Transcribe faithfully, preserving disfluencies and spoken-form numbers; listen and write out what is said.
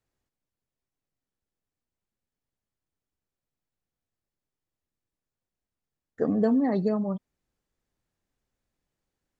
Cũng đúng rồi, vô mùa